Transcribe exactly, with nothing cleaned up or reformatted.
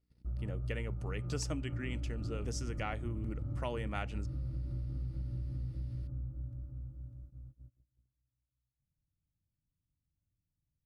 you know, getting a break to some degree in terms of this is a guy who we would probably imagine is